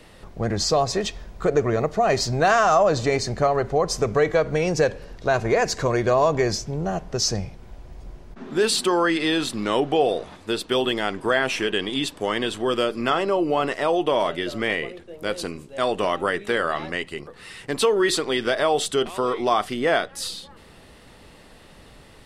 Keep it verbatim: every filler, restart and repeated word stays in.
Winter's sausage couldn't agree on a price. Now, as Jason Carr reports, the breakup means that Lafayette's Coney dog is not the same. This story is no bull. This building on Gratiot in East Point is where the nine oh one L-Dog is made. That's an L-Dog right there I'm making. Until recently, the L stood for Lafayette's.